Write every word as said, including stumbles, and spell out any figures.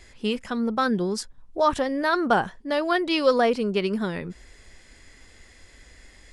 Here come the bundles. What a number! No wonder you were late in getting home.